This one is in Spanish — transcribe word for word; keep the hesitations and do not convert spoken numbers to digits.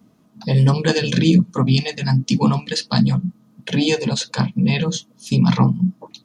El nombre del río proviene del antiguo nombre español: Río de los Carneros Cimarrón.